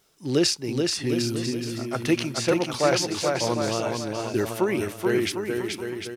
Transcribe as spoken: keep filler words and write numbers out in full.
listening, listening, to, listening. I'm taking I'm several taking classes, classes online. online. They're free. They're free. They're free. They're free.